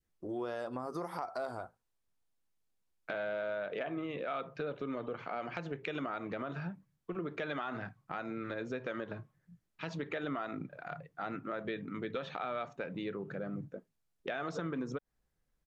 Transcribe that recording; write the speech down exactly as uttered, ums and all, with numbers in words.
ومهدور حقها. آه يعني اه تقدر تقول مهدور حقها. ما حدش بيتكلم عن جمالها، كله بيتكلم عنها، عن ازاي تعملها. ما حدش بيتكلم عن عن ما بي- ما بيدوش حقها بقى في تقدير وكلام وبتاع. يعني مثلا بالنسبه